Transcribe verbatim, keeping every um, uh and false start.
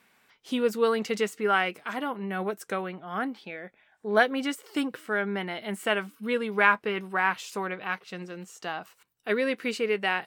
he was willing to just be like, I don't know what's going on here. Let me just think for a minute instead of really rapid, rash sort of actions and stuff. I really appreciated that.